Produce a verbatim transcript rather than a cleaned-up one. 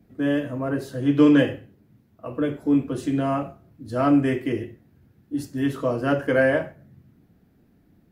में हमारे शहीदों ने अपने खून पसीना जान दे के इस देश को आज़ाद कराया।